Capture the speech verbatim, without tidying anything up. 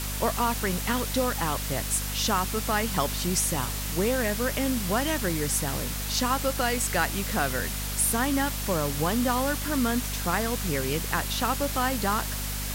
or offering outdoor outfits, Shopify helps you sell. Wherever and whatever you're selling, Shopify's got you covered. Sign up for a one dollar per month trial period at Shopify dot com.